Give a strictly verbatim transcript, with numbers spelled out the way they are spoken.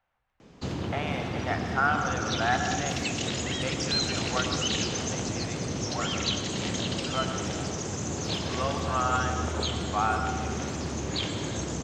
And in that time when it was lasting, they could have been working and they didn't work. Trust me. Slow grind, five